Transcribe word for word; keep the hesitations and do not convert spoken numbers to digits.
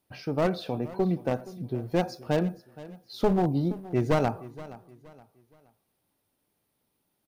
à cheval sur les comitats de Veszprém, Somogy et Zala.